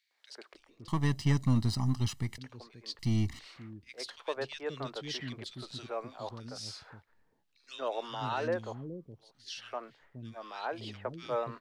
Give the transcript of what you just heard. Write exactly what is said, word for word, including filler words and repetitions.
Introvertierten und das andere Spektrum, die Extrovertierten, und dazwischen gibt es sozusagen auch das Normale, doch das ist schon normal. Ich habe ähm,